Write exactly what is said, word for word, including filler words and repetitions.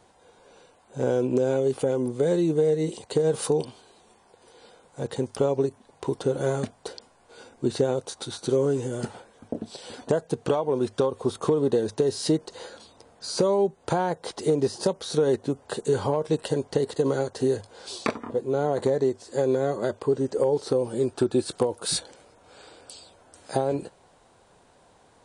And now if I'm very very careful, I can probably put her out without destroying her. That's the problem with Dorcus curvidens. They sit so packed in the substrate you, you hardly can take them out here. But now I get it, and now I put it also into this box. And